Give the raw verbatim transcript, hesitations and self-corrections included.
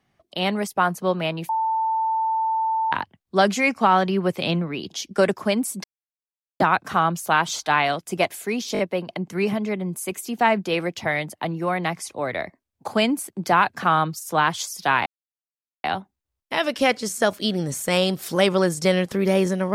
and responsible manufacturing. Luxury quality within reach. Go to quince.com slash style to get free shipping and three sixty-five day returns on your next order. Quince.com slash style. Ever catch yourself eating the same flavorless dinner three days in a row?